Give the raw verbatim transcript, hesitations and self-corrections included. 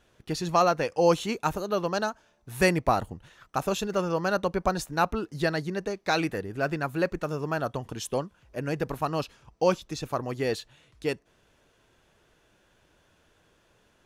και εσείς βάλατε όχι, αυτά τα δεδομένα δεν υπάρχουν. Καθώς είναι τα δεδομένα τα οποία πάνε στην Apple για να γίνετε καλύτεροι. Δηλαδή να βλέπει τα δεδομένα των χρηστών, εννοείται προφανώς όχι τις εφαρμογές και